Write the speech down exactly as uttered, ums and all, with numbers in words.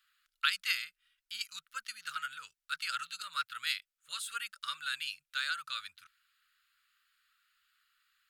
అయితే ఈ ఉత్పత్తి విధానంలో అతి అరుదుగా మాత్రమే ఫాస్ఫరిక్ ఆమ్లాన్ని తయారు కావింతురు.